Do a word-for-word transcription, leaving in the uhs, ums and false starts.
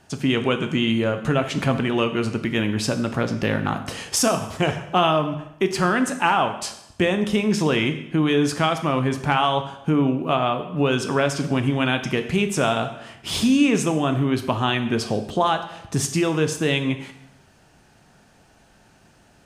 of whether the uh, production company logos at the beginning are set in the present day or not. So um, it turns out Ben Kingsley, who is Cosmo, his pal, who uh, was arrested when he went out to get pizza, he is the one who is behind this whole plot to steal this thing.